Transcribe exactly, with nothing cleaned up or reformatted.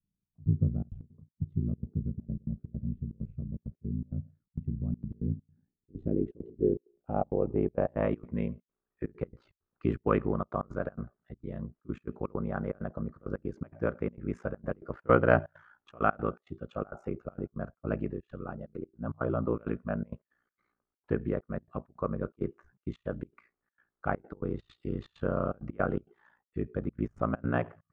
az utazások a csillagok között menjenek lehetősen gyorsabban a fényvel, úgyhogy van idő, és elég sok idő A-ból B-be eljutni. Ők egy kis bolygón a Tanzeren, egy ilyen külső kolónián élnek, amikor az egész megtörténik, visszarendelik a Földre családot, és itt a család szétválik, mert a legidősebb lány nem hajlandó velük menni. Többiek meg apuka, meg a két kisebbik, Kaito és, és uh, Diali, ők pedig visszamennek,